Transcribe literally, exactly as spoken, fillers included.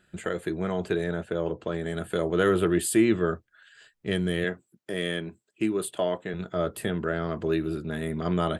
Trophy, went on to the N F L to play in the N F L. Well, there was a receiver in there, and he was talking, uh, Tim Brown, I believe is his name. I'm not a